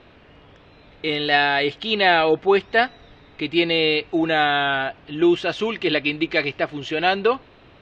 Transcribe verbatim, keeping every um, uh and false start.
en la esquina opuesta, que tiene una luz azul, que es la que indica que está funcionando.